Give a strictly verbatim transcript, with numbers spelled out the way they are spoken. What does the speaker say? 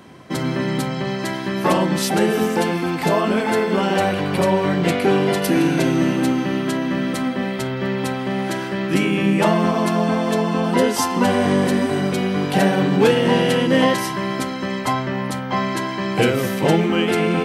From Smith and Connor, Black Cornicle too, the honest man can win it if only